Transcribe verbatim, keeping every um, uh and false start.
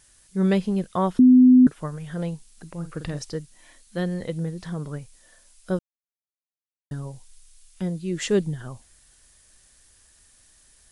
You're making it awful hard for me, honey, the boy protested, then admitted humbly, Of no, and you should know.